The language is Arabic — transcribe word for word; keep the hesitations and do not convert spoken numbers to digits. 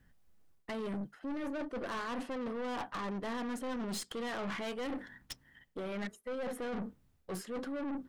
ايوه، في ناس بقى بتبقى عارفة اللي هو عندها مثلا مشكلة او حاجة يعني نفسية بسبب أسرتهم،